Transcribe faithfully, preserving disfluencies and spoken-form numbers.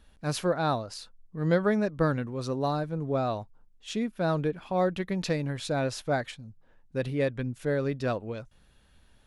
As for Alice, remembering that Bernard was alive and well, she found it hard to contain her satisfaction that he had been fairly dealt with.